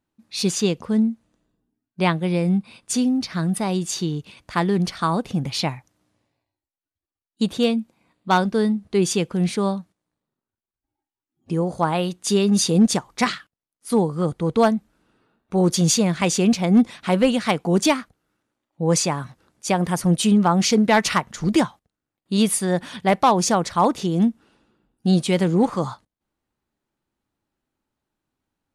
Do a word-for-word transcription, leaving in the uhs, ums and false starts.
是谢坤，两个人经常在一起谈论朝廷的事儿。一天，王敦对谢坤说：“刘怀奸险狡诈，作恶多端，不仅陷害贤臣，还危害国家。我想将他从君王身边铲除掉，以此来报效朝廷，你觉得如何？”